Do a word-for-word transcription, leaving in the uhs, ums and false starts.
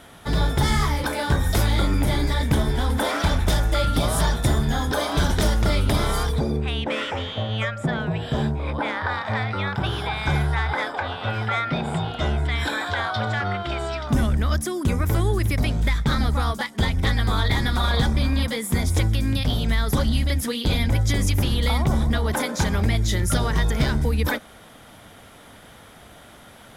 Tweeting pictures you're feeling, no attention or mention, so I had to hit up all your friends.